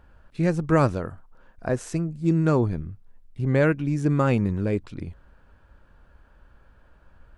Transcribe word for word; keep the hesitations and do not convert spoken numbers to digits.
He has a brother. I think you know him. He married Lise Meinen lately.